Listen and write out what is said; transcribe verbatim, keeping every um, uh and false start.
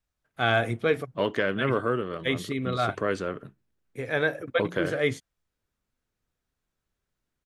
Uh, he played for Okay, I've never heard of him. I'm, A C I'm Milan. surprised I haven't. Yeah, and uh, when he was Okay. at A C